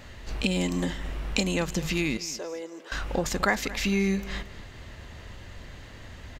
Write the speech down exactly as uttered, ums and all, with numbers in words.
in any of the views. So in orthographic view,